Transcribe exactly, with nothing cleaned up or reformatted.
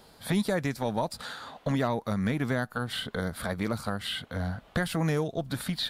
Vind jij dit wel wat om jouw uh, medewerkers, uh, vrijwilligers, uh, personeel op de fiets